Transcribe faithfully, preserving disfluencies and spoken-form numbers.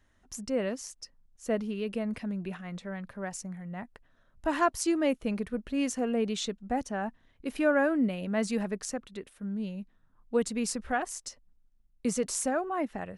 "Dearest," said he, again coming behind her and caressing her neck, "perhaps you may think it would please her ladyship better if your own name, as you have accepted it from me, were to be suppressed? Is it so, my fairest?"